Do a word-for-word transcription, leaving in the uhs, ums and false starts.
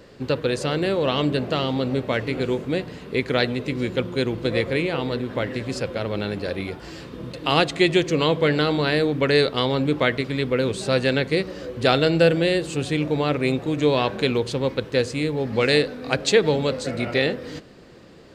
जनता परेशान है और आम जनता आम आदमी पार्टी के रूप में एक राजनीतिक विकल्प के रूप में देख रही है। आम आदमी पार्टी की सरकार बनाने जा रही है। आज के जो चुनाव परिणाम आए वो बड़े आम आदमी पार्टी के लिए बड़े उत्साहजनक है। जालंधर में सुशील कुमार रिंकू जो आपके लोकसभा प्रत्याशी है वो बड़े अच्छे बहुमत से जीते हैं।